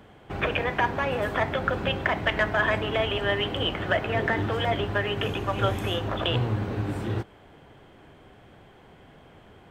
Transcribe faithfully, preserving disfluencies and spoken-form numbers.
Dia kena tambah yang satu keping kad penambahan nilai lima ringgit sebab dia akan tolak lima ringgit lima puluh sen. Okay.